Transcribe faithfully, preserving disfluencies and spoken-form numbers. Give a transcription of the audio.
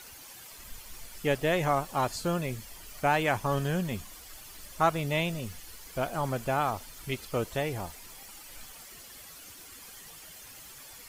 Yadeha Asuni Vayahonuni Havineni Va'elmadah Mitzvoteha.